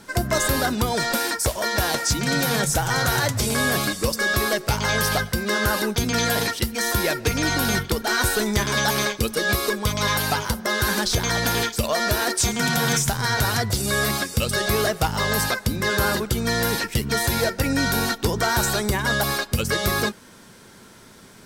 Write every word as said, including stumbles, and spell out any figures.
Vou passando a mão, só gatinha saradinha, que gosta de levar uns tapinhas na bundinha. Chega se abrindo toda assanhada, gosta de tomar lapada na rachada. Só gatinha saradinha, que gosta de levar uns tapinhas na bundinha. Chega se abrindo toda assanhada, gosta de tomar